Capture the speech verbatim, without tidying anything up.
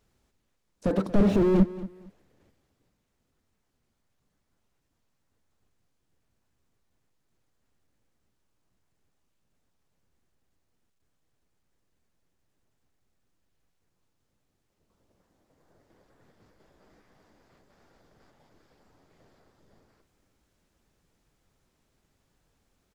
ستقترح ايه؟